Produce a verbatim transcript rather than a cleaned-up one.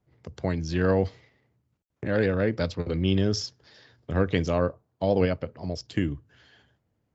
the point zero area, right? That's where the mean is. The hurricanes are all the way up at almost two.